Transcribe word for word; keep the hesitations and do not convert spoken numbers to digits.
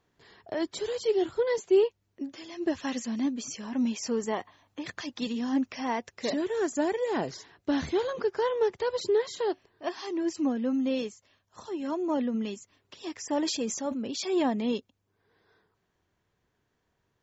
چرا جگرخون هستی؟ دلم به فرزانه بسیار میسوزه. ایقا گریان کد که چرا زرش؟ با خیالم که کار مکتبش نشد. هنوز معلوم نیست. خواهیم معلوم نیست که یک سالش حساب میشه یا نه.